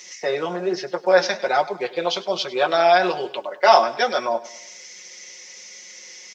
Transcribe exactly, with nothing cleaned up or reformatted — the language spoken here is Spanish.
dieciséis, dos mil diecisiete fue desesperada porque es que no se conseguía nada en los automercados, ¿entiendes? No.